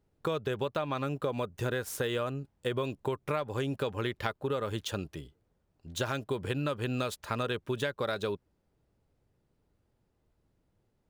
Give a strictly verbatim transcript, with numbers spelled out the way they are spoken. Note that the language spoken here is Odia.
କ ଦେବତାମାନଙ୍କ ମଧ୍ୟରେ ସେୟନ୍ ଏବଂ କୋଟ୍ରାଭଇଙ୍କ ଭଳି ଠାକୁର ରହିଛନ୍ତି, ଯାହାଙ୍କୁ ଭିନ୍ନ ଭିନ୍ନ ସ୍ଥାନରେ ପୂଜା କରାଯାଉ ।